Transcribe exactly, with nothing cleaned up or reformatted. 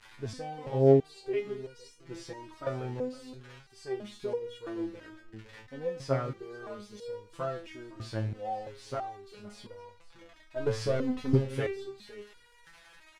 The same old stateliness, the same friendliness, the same stillness reigned there. And inside there was the same furniture, the same walls, sounds, and smells, and the same timid faces.